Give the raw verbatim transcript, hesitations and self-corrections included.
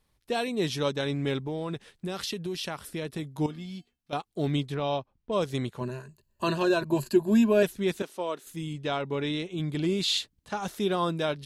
در این اجرا در این ملبورن نقش دو شخصیت گلی و امید را بازی می کنند. آنها در گفتگویی با اس بی اس فارسی درباره انگلیش، تأثیر آن در